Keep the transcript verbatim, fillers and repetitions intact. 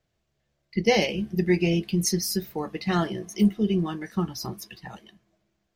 Today, the brigade consists of four battalions, including one reconnaissance battalion.